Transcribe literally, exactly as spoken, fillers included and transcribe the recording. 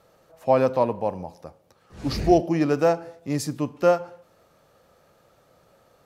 faoliyat olib bormoqda. Ushbu o'quv yilida institutda